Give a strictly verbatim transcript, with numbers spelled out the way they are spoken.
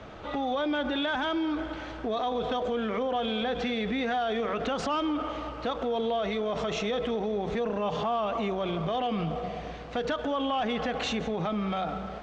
ومدلهم وأوثق العرى التي بها يعتصم تقوى الله وخشيته في الرخاء والبرم، فتقوى الله تكشف هما